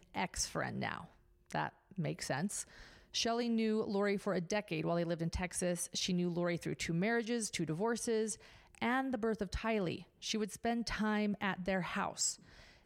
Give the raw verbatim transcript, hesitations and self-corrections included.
ex-friend now. That makes sense. Shelley knew Lori for a decade while they lived in Texas. She knew Lori through two marriages, two divorces, and the birth of Tylee. She would spend time at their house.